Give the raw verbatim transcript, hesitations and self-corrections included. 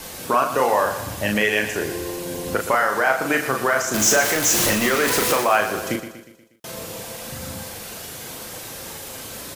front door and made entry. The fire rapidly progressed in seconds and nearly took the lives of two people.